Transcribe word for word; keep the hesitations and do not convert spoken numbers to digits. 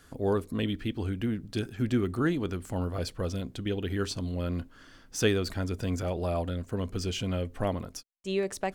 or maybe people who do who do agree with the former vice president, to be able to hear someone say those kinds of things out loud and from a position of prominence. Do you expect